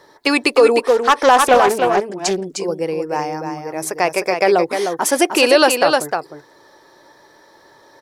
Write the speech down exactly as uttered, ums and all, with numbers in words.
activity करू, हा class gym वगैरे व्यायाम वगैरे असं काय काय काय काय लावू, असं जे केलेलं असतं आपण